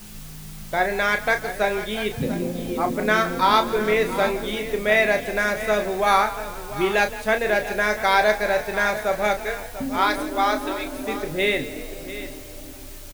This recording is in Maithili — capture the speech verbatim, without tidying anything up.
कर्नाटक संगीत अपना आप में संगीतमय रचना सब वा विलक्षण रचनाकारक रचना सभक आसपास विकसित भेल।